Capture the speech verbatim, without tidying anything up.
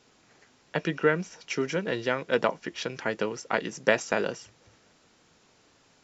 Epigram's children and young adult fiction titles are its best sellers.